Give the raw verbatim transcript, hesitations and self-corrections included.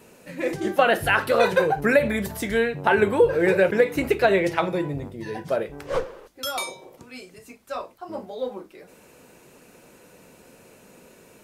이빨에 싹 껴가지고 블랙 립스틱을 바르고 여기다 블랙 틴트까지 다 묻어있는 느낌이죠, 이빨에. 그럼 우리 이제 직접 한번 먹어볼게요.